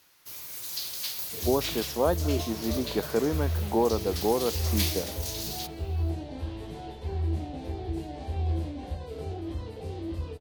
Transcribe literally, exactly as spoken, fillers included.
После свадьбы из великих рынок города город Питер.